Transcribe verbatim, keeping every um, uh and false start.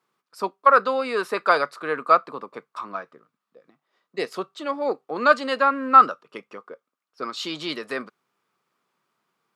そっからどういう世界が作れるかってことを結構考えてるんだよね。でそっちの方同じ値段なんだって結局その シージー で全部